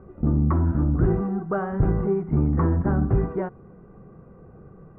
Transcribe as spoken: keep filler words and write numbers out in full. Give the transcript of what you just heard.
หรือบางทีที่เธอทำอยาก